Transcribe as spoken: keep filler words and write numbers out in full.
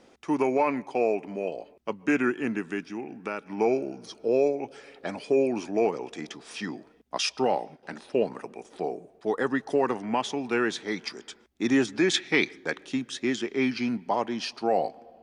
To the one called Maw, a bitter individual that loathes all and holds loyalty to few. A strong and formidable foe. For every cord of muscle there is hatred. It is this hate that keeps his aging body strong.